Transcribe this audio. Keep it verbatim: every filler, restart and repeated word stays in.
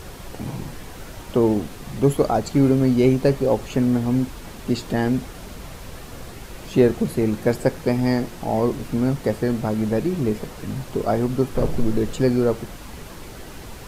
तो दोस्तों आज की वीडियो में यही था कि ऑप्शन में हम किस टाइम शेयर को सेल कर सकते हैं और उसमें कैसे भागीदारी ले सकते हैं। तो आई होप दोस्तों आपको वीडियो अच्छी लगी और आपको